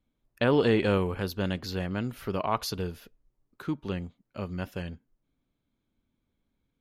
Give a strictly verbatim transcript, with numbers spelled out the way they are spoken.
L A O has been examined for the oxidative coupling of methane.